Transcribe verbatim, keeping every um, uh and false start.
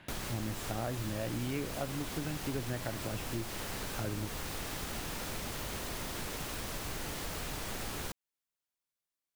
uma mensagem, né? E as músicas antigas, né, cara, que eu acho que as músicas